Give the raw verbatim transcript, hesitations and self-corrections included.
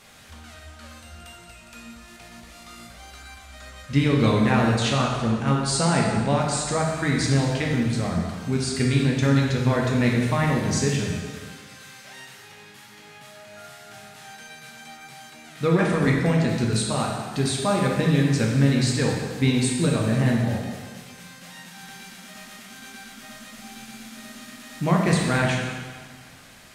Diogo Dalot's shot from outside the box struck Krishna Kipun's arm, with Scamina turning to V A R to make a final decision. The referee pointed to the spot, despite opinions of many still being split on the handball. Marcus Rashford